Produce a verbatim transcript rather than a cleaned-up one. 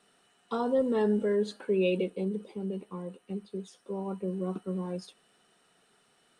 Other members created independent art and to explore the rubberized